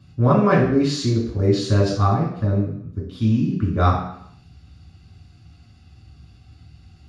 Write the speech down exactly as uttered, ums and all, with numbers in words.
One might at least see the place as I. Can the key be got?